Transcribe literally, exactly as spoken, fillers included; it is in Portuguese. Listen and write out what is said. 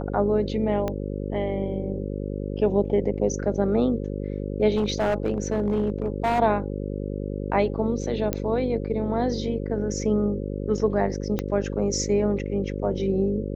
a lua de mel é, que eu vou ter depois do casamento, e a gente tava pensando em ir pro Pará. Aí, como você já foi, eu queria umas dicas, assim, dos lugares que a gente pode conhecer, onde que a gente pode ir.